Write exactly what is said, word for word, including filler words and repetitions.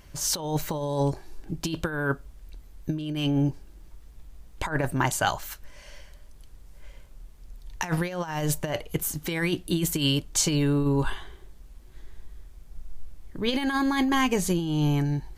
soulful, deeper meaning part of myself. I realized that it's very easy to read an online magazine,